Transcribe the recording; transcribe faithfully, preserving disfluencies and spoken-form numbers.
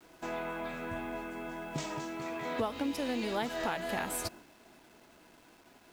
Welcome to the New Life Podcast.